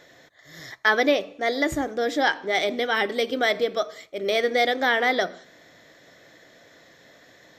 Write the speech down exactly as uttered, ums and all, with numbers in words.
അവനെ നല്ല സന്തോഷമാണ് ഞാൻ എന്നെ വാർഡിലേക്ക് മാറ്റിയപ്പോൾ. എന്നെ ഏത് നേരം കാണാമല്ലോ.